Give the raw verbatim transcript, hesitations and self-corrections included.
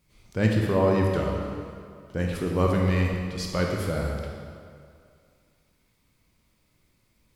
Thank you for all you've done. Thank you for loving me despite the fact